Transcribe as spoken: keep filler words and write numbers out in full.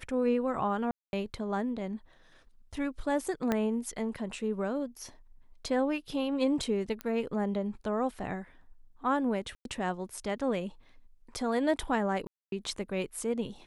After we were on our way to London, through pleasant lanes and country roads, till we came into the great London thoroughfare, on which we travelled steadily, till in the twilight we reached the great city.